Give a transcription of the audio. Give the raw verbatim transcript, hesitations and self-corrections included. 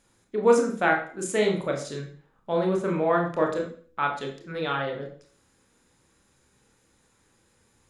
It was in fact the same question, only with a more important object in the eye of it.